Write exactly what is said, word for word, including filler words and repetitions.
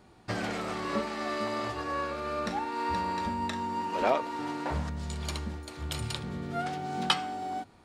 What up?